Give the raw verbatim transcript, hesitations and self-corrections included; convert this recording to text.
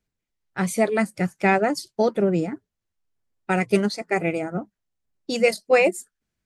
hacer las cascadas otro día para que no sea carrereado. Y después